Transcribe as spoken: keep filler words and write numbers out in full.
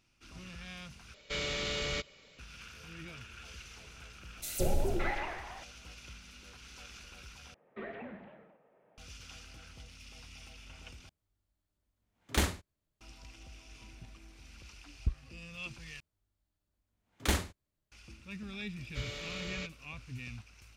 Two and a half. There you go. And off again. It's like a relationship. It's on again and off again.